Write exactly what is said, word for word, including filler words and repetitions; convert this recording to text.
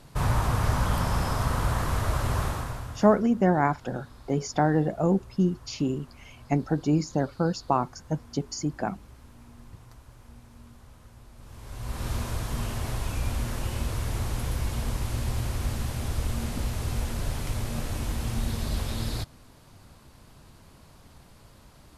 Shortly thereafter, they started O P Chi and produced their first box of Gypsy Gum.